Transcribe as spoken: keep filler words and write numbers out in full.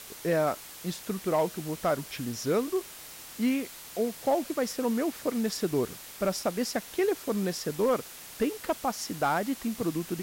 é, estrutural que eu vou estar utilizando e ou qual que vai ser o meu fornecedor, para saber se aquele fornecedor tem capacidade, tem produto de